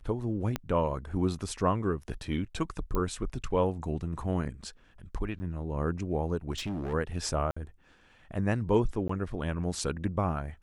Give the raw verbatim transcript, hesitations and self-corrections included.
though the white dog, who was the stronger of the two, took the purse with the twelve golden coins, and put it in a large wallet which he wore at his side. And then both the wonderful animals said goodbye,